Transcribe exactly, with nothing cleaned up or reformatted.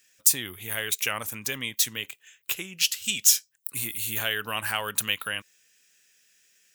Two, he hires Jonathan Demme to make Caged Heat. He he hired Ron Howard to make Grand.